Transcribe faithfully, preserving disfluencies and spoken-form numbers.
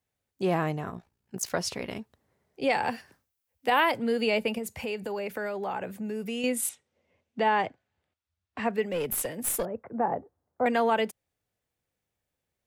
Yeah, I know. It's frustrating. Yeah. That movie, I think, has paved the way for a lot of movies that have been made since, like that, or in a lot of